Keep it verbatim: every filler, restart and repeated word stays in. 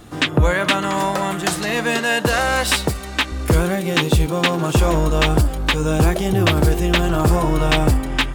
Worry about no, I'm just living the dash. Girl, I get a chip up on my shoulder. Feel that I can do everything when I hold her.